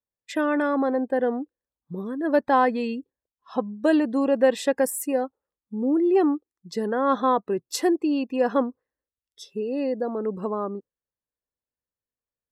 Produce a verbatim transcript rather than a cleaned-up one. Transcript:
वर्षाणामनन्तरं मानवतायै हब्बल्दूरदर्शकस्य मूल्यं जनाः पृच्छन्ति इति अहं खेदम् अनुभवामि।